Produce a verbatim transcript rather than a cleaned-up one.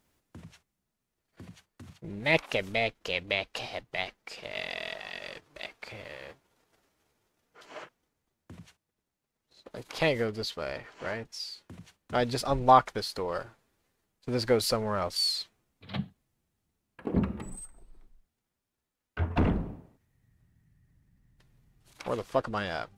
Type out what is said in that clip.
Becke, becke, becke, becke, becke. So I can't go this way, right? I just unlock this door. So this goes somewhere else. Where the fuck am I at?